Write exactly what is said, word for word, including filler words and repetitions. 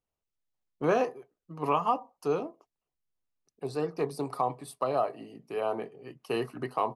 Ve rahattı. Özellikle bizim kampüs bayağı iyiydi. Yani, eee, keyifli bir kamp